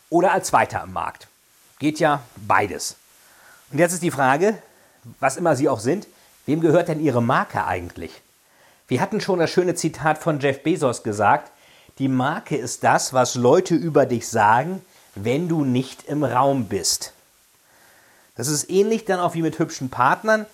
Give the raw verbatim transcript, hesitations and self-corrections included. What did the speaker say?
oder als Zweiter im Markt. Geht ja beides. Und jetzt ist die Frage, was immer Sie auch sind, wem gehört denn Ihre Marke eigentlich? Wir hatten schon das schöne Zitat von Jeff Bezos gesagt, die Marke ist das, was Leute über dich sagen, wenn du nicht im Raum bist. Das ist ähnlich dann auch wie mit hübschen Partnern.